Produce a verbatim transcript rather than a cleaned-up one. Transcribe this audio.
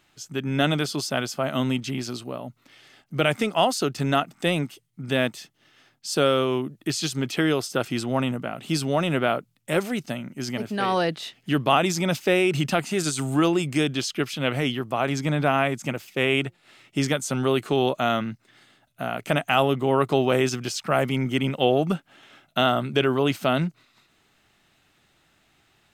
that none of this will satisfy, only Jesus will. But I think also to not think that, so it's just material stuff he's warning about. He's warning about everything is going to fade. Knowledge. Your body's going to fade. He talks. He has this really good description of, hey, your body's going to die. It's going to fade. He's got some really cool um, uh, kind of allegorical ways of describing getting old um, that are really fun.